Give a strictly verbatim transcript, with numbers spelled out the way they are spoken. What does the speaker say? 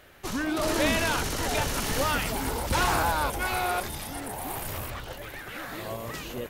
Man up! I got some blind! Ah! Oh shit.